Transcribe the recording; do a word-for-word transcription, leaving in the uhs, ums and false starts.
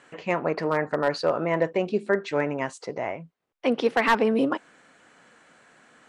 I can't wait to learn from her. So Amanda, thank you for joining us today. Thank you for having me.